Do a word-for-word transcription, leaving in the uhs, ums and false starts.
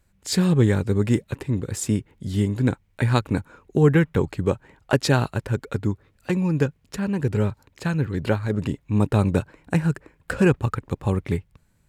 ꯆꯥꯕ ꯌꯥꯗꯕꯒꯤ ꯑꯊꯤꯡꯕ ꯑꯁꯤ ꯌꯦꯡꯗꯨꯅ ꯑꯩꯍꯥꯛꯅ ꯑꯣꯔꯗꯔ ꯇꯧꯈꯤꯕ ꯑꯆꯥ-ꯑꯊꯛ ꯑꯗꯨ ꯑꯩꯉꯣꯟꯗ ꯆꯥꯅꯒꯗ꯭ꯔꯥ ꯆꯥꯅꯔꯣꯏꯗ꯭ꯔꯥ ꯍꯥꯏꯕꯒꯤ ꯃꯇꯥꯡꯗ ꯑꯩꯍꯥꯛ ꯈꯔ ꯄꯥꯈꯠꯄ ꯐꯥꯎꯔꯛꯂꯦ ꯫